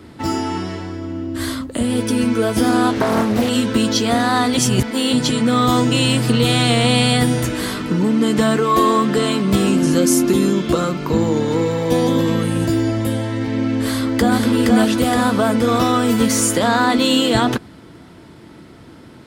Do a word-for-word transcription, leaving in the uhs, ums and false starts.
Эти глаза полны печали, сизых чиновных лент. Лунной дорогой в них застыл покой. Как ни дождя водой не стали, а